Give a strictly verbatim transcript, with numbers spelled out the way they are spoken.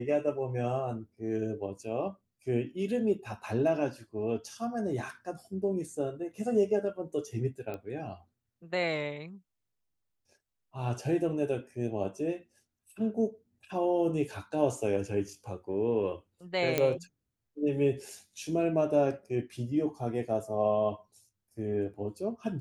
얘기하다 보면 그 뭐죠? 그 이름이 다 달라 가지고 처음에는 약간 혼동이 있었는데 계속 얘기하다 보면 또 재밌더라고요. 네. 아, 저희 동네도 그 뭐지? 한국타운이 가까웠어요, 저희 집하고. 그래서 네. 님이 주말마다 그 비디오 가게 가서 그 뭐죠? 한